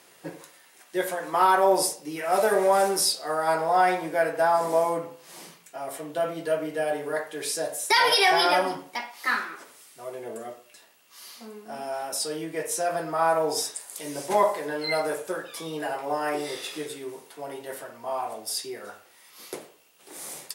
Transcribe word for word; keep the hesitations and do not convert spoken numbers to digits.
different models. The other ones are online. You got to download uh, from w w w dot erector sets dot com. w w w dot com. Don't interrupt. Uh, so you get seven models in the book and then another thirteen online, which gives you twenty different models here.